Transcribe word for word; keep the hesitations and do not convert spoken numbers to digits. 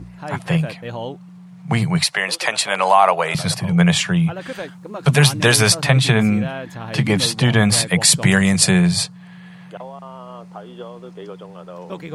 I think we, we experience tension in a lot of ways in student ministry, but there's there's this tension to give students experiences.